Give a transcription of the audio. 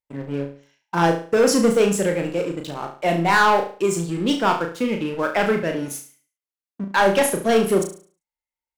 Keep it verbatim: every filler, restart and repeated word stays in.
interview. Uh, those are the things that are going to get you the job. And now is a unique opportunity where everybody's, I guess the playing field